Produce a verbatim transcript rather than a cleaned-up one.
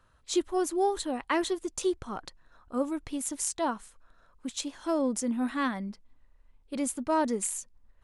She pours water out of the teapot over a piece of stuff which she holds in her hand. It is the bodice.